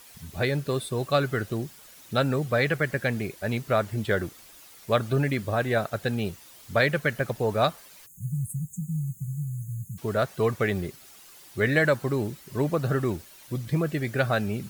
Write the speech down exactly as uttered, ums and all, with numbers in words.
భయంతో శోకాలు పెడుతూ నన్ను బయట పెట్టకండి అని ప్రార్థించాడు. వర్ధునుడి భార్య అతన్ని బయట పెట్టకపోగా కూడా తోడ్పడింది. వెళ్ళేటప్పుడు రూపధరుడు బుద్ధిమతి విగ్రహాన్ని